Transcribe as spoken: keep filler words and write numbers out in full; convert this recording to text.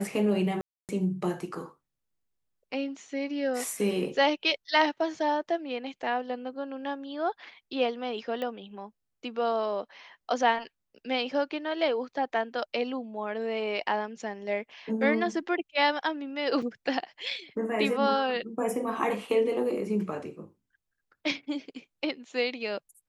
genuinamente simpático. ¿En serio? Sí, ¿Sabes qué? La vez pasada también estaba hablando con un amigo y él me dijo lo mismo. Tipo, o sea, me dijo que no le gusta tanto el humor de Adam Sandler, pero no no, sé por qué a, a mí me gusta. me parece Tipo, más, me parece más Argel de lo que es simpático. en serio.